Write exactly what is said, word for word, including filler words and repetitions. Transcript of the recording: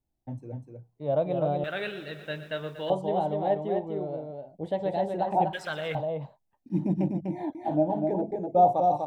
يا راجل يا راجل انت انت بتبوظ لي معلوماتي وب... وشكلك عايز تضحك الناس على ايه؟ انا ممكن ممكن اطلع صح.